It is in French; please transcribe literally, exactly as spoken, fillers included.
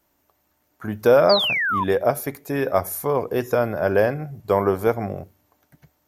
Plus tard, il est affecté à Fort Ethan Allen dans le Vermont.